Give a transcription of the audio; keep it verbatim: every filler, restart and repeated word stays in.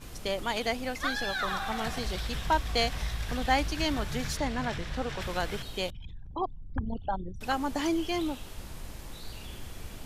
して、まあ、枝広選手がこの中村選手を引っ張ってこのだいいちゲームをじゅういちたいななで取ることができておっと思ったんですが、まあ、だいにゲーム